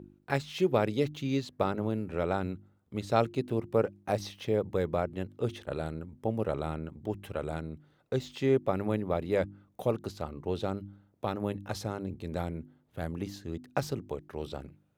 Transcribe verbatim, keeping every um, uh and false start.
اَسہِ چھِ واریاہ چیٖز پانہٕ ؤنۍ رَلان مِثال کے طور پر اَسہِ چھِ بٲے بارنٮ۪ن أچھ رَلان بُمہٕ رَلان بُتھ رَلان أسۍ چھِ پانہٕ ؤنۍ واریاہ خۄلقہٕ سان روزان پانہٕ ؤنۍ اَسان گِنٛدان فیملی سۭتۍ اَصٕل پٲٹھۍ روزان۔